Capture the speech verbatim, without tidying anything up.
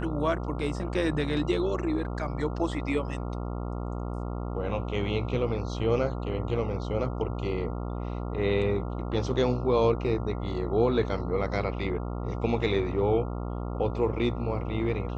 jugar, porque dicen que desde que él llegó River cambió positivamente. Bueno, qué bien que lo mencionas, qué bien que lo mencionas, porque eh, pienso que es un jugador que desde que llegó le cambió la cara a River. Es como que le dio otro ritmo a River, y